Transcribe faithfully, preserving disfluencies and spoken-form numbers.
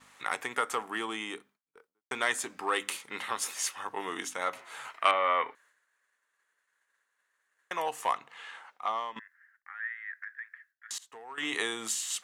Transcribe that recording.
And I think that's a really a nice break in terms of these Marvel movies to have. Uh, and all fun. Um, I, I think the story is